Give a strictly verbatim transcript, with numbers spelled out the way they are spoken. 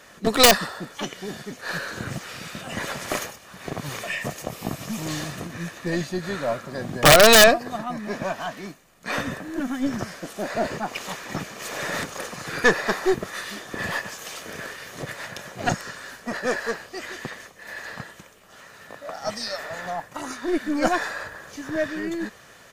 मुकलं. Değişecek artık evde. Bana ne? Hadi ya Allah. Çizme bir.